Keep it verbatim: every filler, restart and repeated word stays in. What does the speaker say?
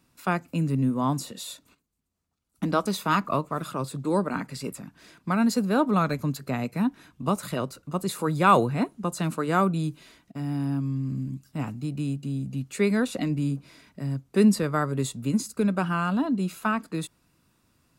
vaak in de nuances. En dat is vaak ook waar de grootste doorbraken zitten. Maar dan is het wel belangrijk om te kijken, wat geldt, wat is voor jou, hè? Wat zijn voor jou die, um, ja, die, die, die, die triggers en die uh, punten waar we dus winst kunnen behalen, die vaak dus